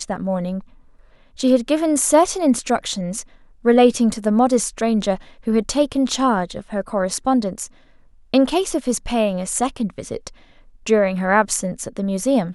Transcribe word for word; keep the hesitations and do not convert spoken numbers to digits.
that morning. She had given certain instructions relating to the modest stranger who had taken charge of her correspondence, in case of his paying a second visit during her absence at the museum.